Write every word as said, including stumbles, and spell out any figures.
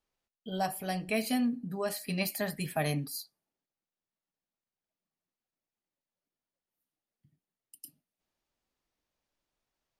La flanquegen dues finestres diferents.